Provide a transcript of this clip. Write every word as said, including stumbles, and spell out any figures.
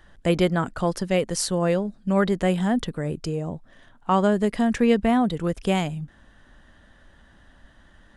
They did not cultivate the soil, nor did they hunt a great deal, although the country abounded with game.